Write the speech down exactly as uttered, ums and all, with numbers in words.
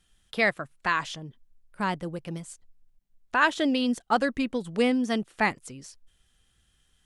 "Care for fashion," cried the Wickhamist. "Fashion means other people's whims and fancies."